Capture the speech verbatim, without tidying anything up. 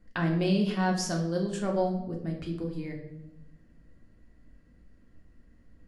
I may have some little trouble with my people here.